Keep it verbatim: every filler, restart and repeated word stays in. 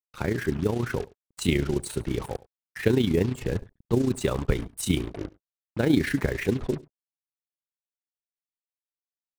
还是妖兽进入此地后，神力源泉都将被禁锢，难以施展神通。